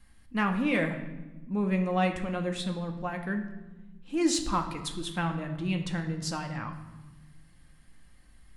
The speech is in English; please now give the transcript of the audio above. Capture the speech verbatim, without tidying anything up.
Now here, moving the light to another similar placard, his pockets was found empty and turned inside out.